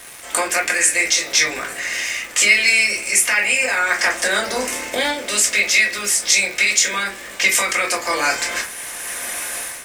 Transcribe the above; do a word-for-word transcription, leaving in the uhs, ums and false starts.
contra a presidente Dilma, que ele estaria acatando um dos pedidos de impeachment que foi protocolado.